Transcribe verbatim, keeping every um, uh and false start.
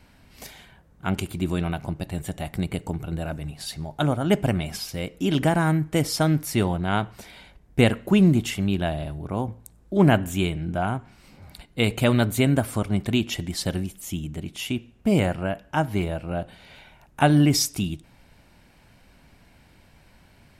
Anche chi di voi non ha competenze tecniche comprenderà benissimo. Allora, le premesse. Il garante sanziona per quindicimila euro un'azienda eh, che è un'azienda fornitrice di servizi idrici per aver allestito